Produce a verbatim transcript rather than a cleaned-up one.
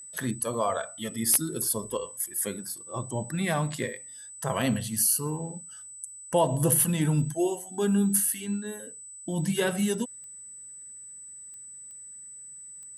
escrito. Agora, eu disse, eu sou, foi a tua opinião, que é, está bem, mas isso pode definir um povo, mas não define o dia a dia do.